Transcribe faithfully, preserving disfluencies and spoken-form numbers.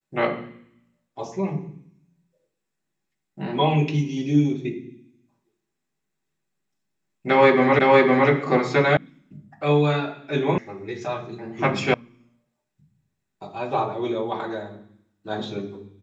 لا. اصلا مم. مونكي دي لوفي. ده هو يبقى ملك، ده هو يبقى ملك قراصنة. هو المهم ليه تعرف ايه محدش يعرف. هزعل قوي لو هو حاجه مالهاش لازمه.